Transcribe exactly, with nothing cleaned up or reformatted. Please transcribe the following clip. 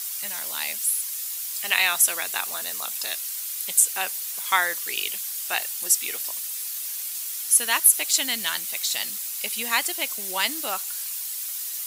in our lives. And I also read that one and loved it. It's a hard read, but was beautiful. So that's fiction and nonfiction. If you had to pick one book